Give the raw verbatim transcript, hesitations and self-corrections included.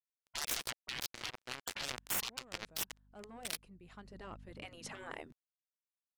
Moreover, a lawyer can be hunted up at any time.